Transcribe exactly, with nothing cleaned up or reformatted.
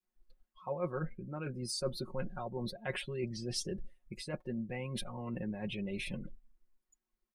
However, none of these subsequent albums actually existed, except in Bang's own imagination.